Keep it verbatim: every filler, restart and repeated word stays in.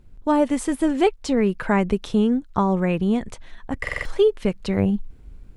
"Why, this is a victory!" cried the king, all radiant. "A complete victory!"